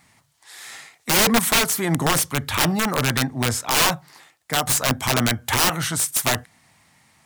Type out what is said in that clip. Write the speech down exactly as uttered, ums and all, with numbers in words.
Ebenfalls wie in Großbritannien oder den U S A gab es ein parlamentarisches Zwei